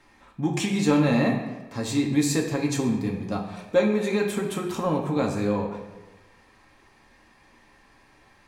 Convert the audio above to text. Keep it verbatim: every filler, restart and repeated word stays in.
묵히기 전에 다시 리셋하기 좋은 때입니다. 백뮤직에 툴툴 털어놓고 가세요.